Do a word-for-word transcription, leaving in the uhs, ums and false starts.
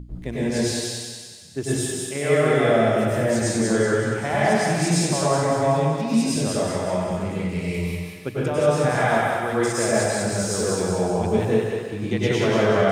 in this, this area in fantasy where he has decent starting quality, decent starting quality in the game, but doesn't have great stats necessarily roll with it. He can get you right around.